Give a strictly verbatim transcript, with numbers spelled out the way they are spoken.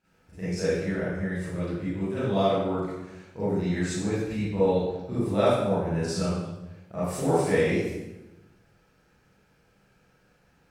things that here I'm hearing from other people. We've done a lot of work over the years with people who've left Mormonism uh, for faith,